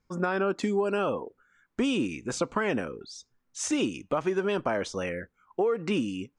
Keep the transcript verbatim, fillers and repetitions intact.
nine oh two one oh, B. The Sopranos, C. Buffy the Vampire Slayer, or D.